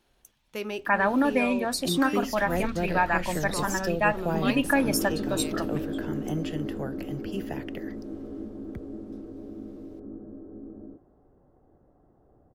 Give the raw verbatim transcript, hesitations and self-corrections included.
Cada uno de ellos es una corporación privada con personalidad jurídica y estatutos propios.